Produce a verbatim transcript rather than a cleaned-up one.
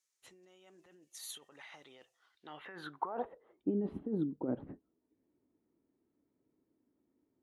Tenna-yam d am-d-tessuɣ lḥarir neɣ tazewwaɣt, in-as tazewwaɣt.